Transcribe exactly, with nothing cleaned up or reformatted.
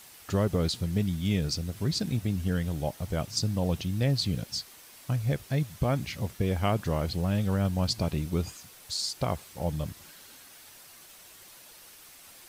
Drobos for many years and have recently been hearing a lot about Synology N A S units. I have a bunch of bare hard drives laying around my study with stuff on them.